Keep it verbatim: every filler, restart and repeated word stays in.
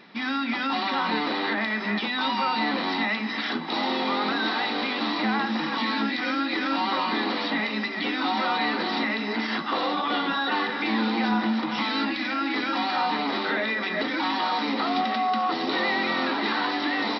You, you got it straight and you broken the chains. Over the life you got. You, you, you broken the chains and you broken the chains. Over the life you got. You, you, you got it straight and you broken the chains.